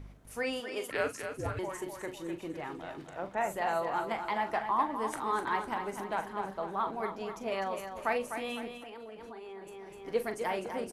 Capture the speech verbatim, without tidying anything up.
Free is a subscription you can download. Okay. So, um, and I've got all of this on i pad wisdom dot com with a lot more details, pricing, family plans, the difference. I include